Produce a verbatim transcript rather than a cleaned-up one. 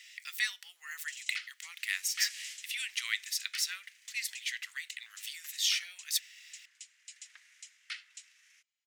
Available wherever you get your podcasts. If you enjoyed this episode, please make sure to rate and review this show as